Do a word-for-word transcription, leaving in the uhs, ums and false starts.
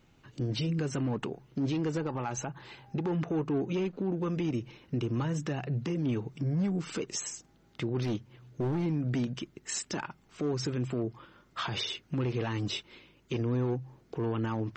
njinga za moto, njinga za kapalasa, ndipo mphoto yayikulu kwambiri ndi Mazda Demio New Face. Tikuti win big star four seven four hash mulekelanji inuyo kulowa nawo